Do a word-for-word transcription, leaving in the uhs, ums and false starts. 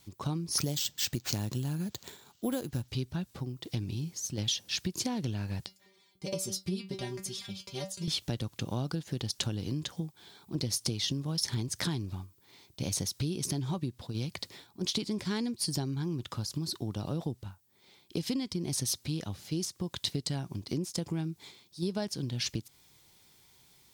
punkt com slash spezialgelagert oder über paypal punkt me slash spezialgelagert. Der S S P bedankt sich recht herzlich bei Doktor Orgel für das tolle Intro und der Station Voice Heinz Kreinbaum. Der S S P ist ein Hobbyprojekt und steht in keinem Zusammenhang mit Kosmos oder Europa. Ihr findet den S S P auf Facebook, Twitter und Instagram jeweils unter Spezialgelagert.